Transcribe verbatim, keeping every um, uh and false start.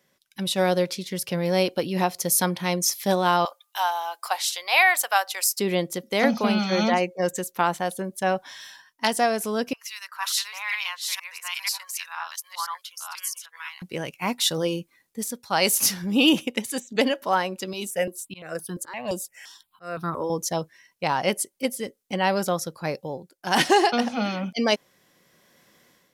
I'm sure other teachers can relate, but you have to sometimes fill out uh, questionnaires about your students if they're mm-hmm. going through a diagnosis process. And so as I was looking through the questionnaire answering these questions about one or two students of mine, I'd be like, actually, this applies to me. This has been applying to me since, you know, since I was however old. So yeah, it's, it's, and I was also quite old uh, mm-hmm. in my